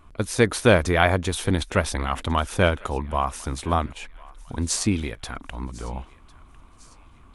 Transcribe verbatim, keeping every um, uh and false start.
At six thirty, I had just finished dressing after my third cold bath since lunch, when Celia tapped on the door.